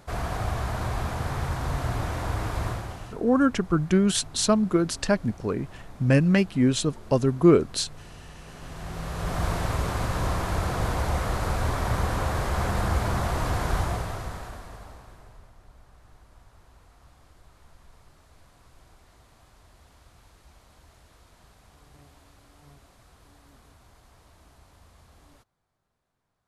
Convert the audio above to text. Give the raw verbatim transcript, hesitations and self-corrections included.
In order to produce some goods technically, men make use of other goods.